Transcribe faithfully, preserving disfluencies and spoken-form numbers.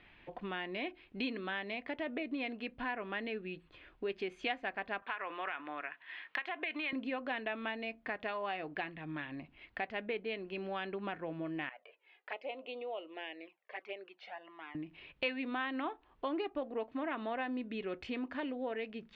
ok mane, din mane, kata bed ni en gi paro mane wi weche siasa kata paro mora mora, kata bed ni en gi oganda mane kata oayo oganda mane, kata bed ni en gi mwandu maromo nade, kata en gi nyuol mane, kata en gi chal mane. E wi mano, onge pogruok mora mora mibiro tim kaluwore gi